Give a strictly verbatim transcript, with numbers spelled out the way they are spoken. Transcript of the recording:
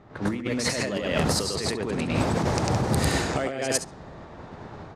remix head layup, so stick with me. Alright guys.